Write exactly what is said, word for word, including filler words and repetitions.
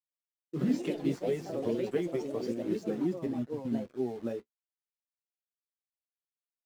So this kept me very simple. It was very, very positive. It's like, he's getting, oh, like, oh, like,